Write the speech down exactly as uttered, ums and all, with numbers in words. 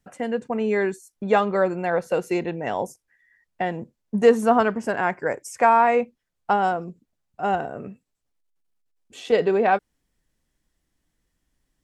ten to twenty years younger than their associated males. And this is one hundred percent accurate. Sky, um, um, shit, do we have